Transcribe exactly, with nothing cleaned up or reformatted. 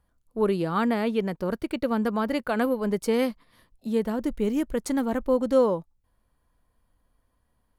ஒரு யானை என்ன தொரத்திகிட்டு வந்த மாதிரி கனவு வந்துச்சே, ஏதாவது பெரிய பிரச்சனை வரப்போகுதோ?